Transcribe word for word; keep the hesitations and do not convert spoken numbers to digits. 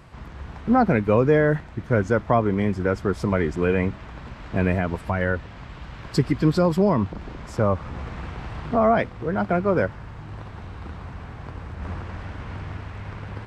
I'm not going to go there because that probably means that that's where somebody is living and they have a fire to keep themselves warm. So, all right, we're not going to go there.